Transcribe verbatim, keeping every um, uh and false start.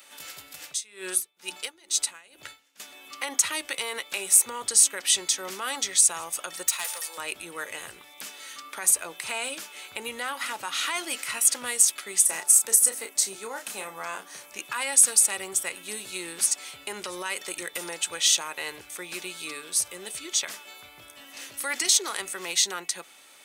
Choose the image type and type in a small description to remind yourself of the type of light you are in. Press OK, and you now have a highly customized preset specific to your camera, the I S O settings that you used in the light that your image was shot in for you to use in the future. For additional information on Topo